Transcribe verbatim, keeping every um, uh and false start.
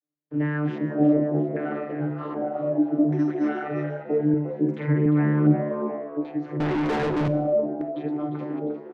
Now turning around.